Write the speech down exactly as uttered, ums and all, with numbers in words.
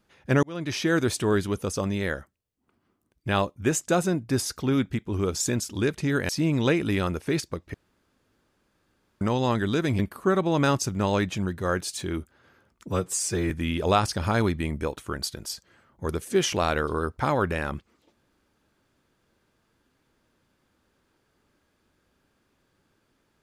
and are willing to share their stories with us on the air. Now, this doesn't disclude people who have since lived here and seeing lately on the Facebook page no longer living incredible amounts of knowledge in regards to, let's say, the Alaska Highway being built, for instance, or the fish ladder or power dam.